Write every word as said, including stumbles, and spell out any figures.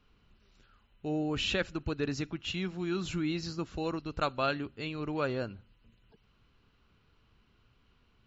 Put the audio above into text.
o chefe do Poder Executivo e os juízes do Foro do Trabalho em Uruguaiana.